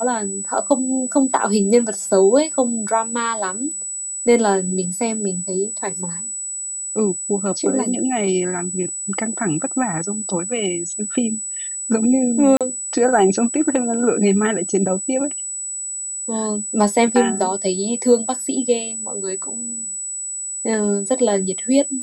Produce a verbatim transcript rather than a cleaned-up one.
là họ không không tạo hình nhân vật xấu ấy, không drama lắm, nên là mình xem mình thấy thoải mái, Ừ, phù hợp chữa với lành. những ngày làm việc căng thẳng vất vả xong tối về xem phim. Giống như Ừ. chữa lành xong tiếp thêm năng lượng ngày mai lại chiến đấu tiếp ấy. Ừ. Mà xem phim À, đó thấy thương bác sĩ ghê, mọi người cũng ờ, rất là nhiệt huyết.